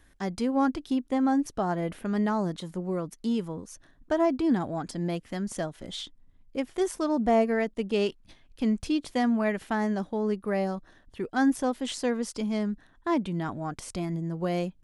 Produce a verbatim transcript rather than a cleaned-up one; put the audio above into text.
I do want to keep them unspotted from a knowledge of the world's evils, but I do not want to make them selfish. If this little beggar at the gate can teach them where to find the Holy Grail through unselfish service to him, I do not want to stand in the way.